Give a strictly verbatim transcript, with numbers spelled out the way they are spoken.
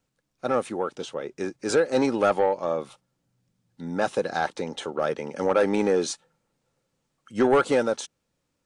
I don't know if you work this way. Is, is there any level of method acting to writing? And what I mean is, you're working on that